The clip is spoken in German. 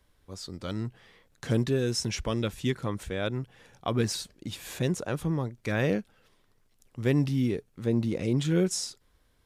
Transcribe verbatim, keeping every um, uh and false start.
was. Und dann könnte es ein spannender Vierkampf werden. Aber es, ich fände es einfach mal geil, wenn die, wenn die Angels